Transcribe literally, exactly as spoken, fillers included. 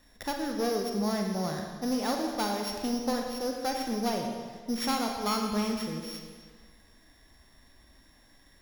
Cover rose more and more, and the elder flowers came forth so fresh and white, and shot up long branches.